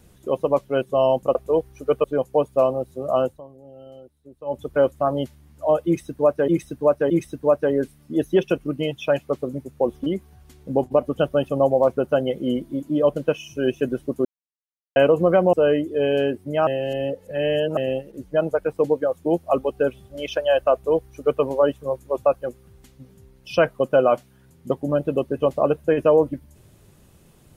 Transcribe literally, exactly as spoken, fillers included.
osoba, które są pracowników, przygotowują w Polsce, ale są, ale są, są obcokrajowcami, o, ich sytuacja, ich sytuacja, ich sytuacja jest, jest jeszcze trudniejsza niż pracowników polskich, bo bardzo często oni są na umowach zlecenie i, i, i o tym też się dyskutuje. Rozmawiamy o tej zmiany, zmiany zakresu obowiązków albo też zmniejszenia etatów. Przygotowywaliśmy ostatnio w trzech hotelach dokumenty dotyczące, ale tutaj załogi